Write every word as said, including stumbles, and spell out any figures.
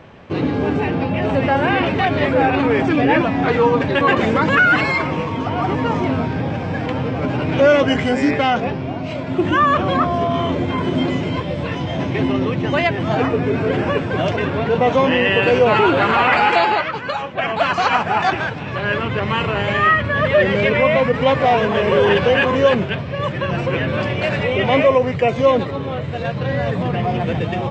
Se tardaron en esperarlo. ¡Eh, virgencita! Voy a pasar. ¿Qué pasó, mi tocayo? No te amarra, eh. En el Botas de Plata, en el Ben Gurión. Te mando la ubicación.